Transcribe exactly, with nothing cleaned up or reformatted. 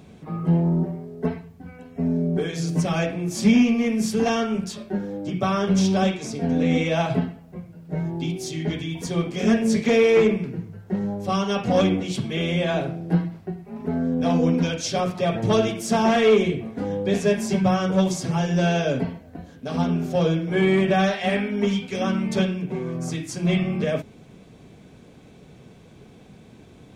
Böse Zeiten ziehen ins Land, die Bahnsteige sind leer. Die Züge, die zur Grenze gehen, fahren ab heute nicht mehr. Der Hundertschaft der Polizei besetzt die Bahnhofshalle. Eine Handvoll müder Emigranten sitzen in der